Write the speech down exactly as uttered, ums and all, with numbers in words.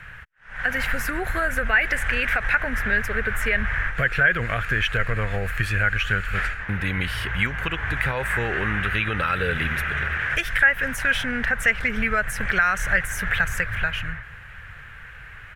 Also ich versuche, soweit es geht, Verpackungsmüll zu reduzieren. Bei Kleidung achte ich stärker darauf, wie sie hergestellt wird. Indem ich Bioprodukte kaufe und regionale Lebensmittel. Ich greife inzwischen tatsächlich lieber zu Glas als zu Plastikflaschen.